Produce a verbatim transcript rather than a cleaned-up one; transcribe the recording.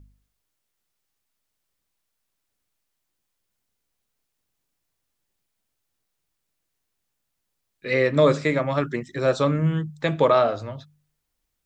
Eh, no, es que digamos al principio, o sea, son temporadas, ¿no?